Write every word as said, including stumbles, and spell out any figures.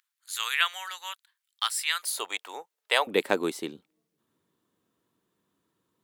জয়ৰামৰ লগত আচিয়ান্স ছবিতো তেওঁক দেখা গৈছিল।